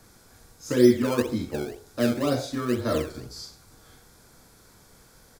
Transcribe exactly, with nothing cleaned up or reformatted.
Save your people, and bless your inheritance.